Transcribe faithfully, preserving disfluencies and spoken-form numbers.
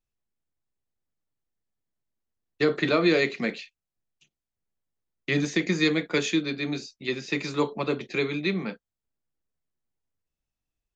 Ya pilav ya ekmek. Yedi sekiz yemek kaşığı dediğimiz yedi sekiz lokmada bitirebildiğim mi?